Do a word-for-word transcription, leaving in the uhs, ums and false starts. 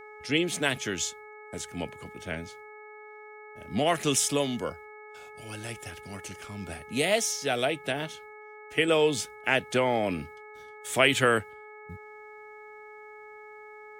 Dream Snatchers has come up a couple of times. Uh, Mortal Slumber. Oh, I like that. Mortal Kombat. Yes, I like that. Pillows at Dawn. Fighter.